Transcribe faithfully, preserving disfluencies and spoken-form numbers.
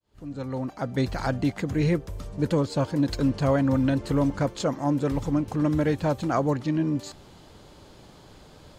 ዘለውን ዓበይቲ ዓዲ ክብሪ ይህብ ብተወሳኺ ንጥንታውያን ወነንትሎም ካብ ሰምዖም ዘለኹምን ኩሎም መሬታትን ኣቦርጅንን